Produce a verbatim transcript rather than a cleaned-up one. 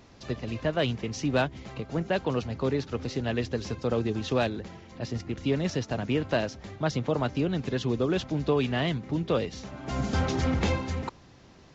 especializada e intensiva que cuenta con los mejores profesionales del sector audiovisual. Las inscripciones están abiertas. Más información en doble u doble u doble u punto i n a e m punto es.